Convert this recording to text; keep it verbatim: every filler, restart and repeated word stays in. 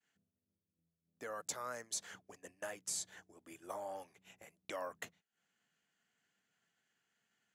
There are times when the nights will be long and dark,